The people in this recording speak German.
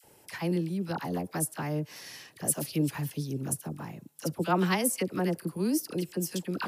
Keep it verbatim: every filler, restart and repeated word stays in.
keine Liebe, I like my style. Da ist auf jeden Fall für jeden was dabei. Das Programm heißt, sie hat immer nett gegrüßt und ich bin zwischen dem